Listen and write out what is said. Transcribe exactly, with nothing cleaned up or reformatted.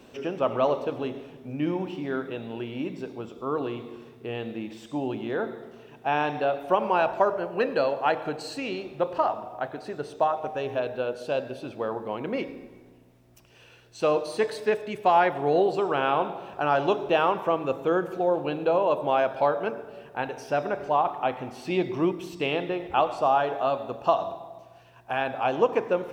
I'm relatively new here in Leeds. It was early in the school year. And uh, from my apartment window, I could see the pub. I could see the spot that they had uh, said, this is where we're going to meet. So six fifty-five rolls around, and I look down from the third floor window of my apartment, and at seven o'clock, I can see a group standing outside of the pub. And I look at them